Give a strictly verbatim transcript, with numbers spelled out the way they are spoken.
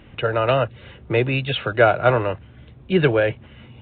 turn that on. Maybe he just forgot. I don't know. Either way,